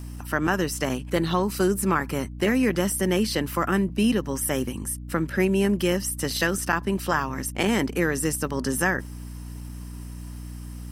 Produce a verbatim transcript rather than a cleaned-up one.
For Mother's Day, then Whole Foods Market. They're your destination for unbeatable savings, from premium gifts to show-stopping flowers and irresistible dessert.